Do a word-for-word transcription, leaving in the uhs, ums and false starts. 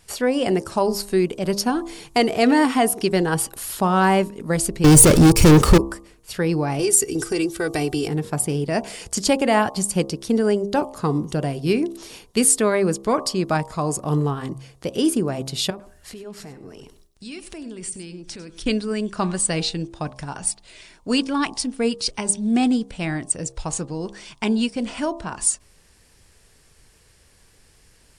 three and the Coles Food Editor. And Emma has given us five recipes that you can cook three ways, including for a baby and a fussy eater. To check it out, just head to kinderling dot com dot a u. This story was brought to you by Coles Online, the easy way to shop for your family. You've been listening to a Kinderling Conversation podcast. We'd like to reach as many parents as possible, and you can help us.